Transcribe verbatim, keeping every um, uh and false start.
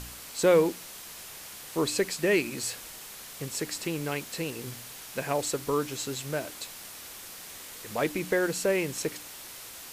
So, for six days in sixteen nineteen, the House of Burgesses met. It might be fair to say in six,